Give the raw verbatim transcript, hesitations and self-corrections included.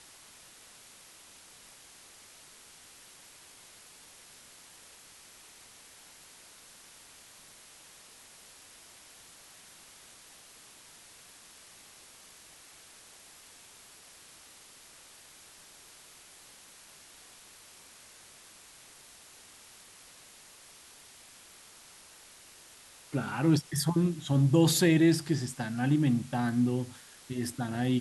Claro, es que son, son dos seres que se están alimentando, y están ahí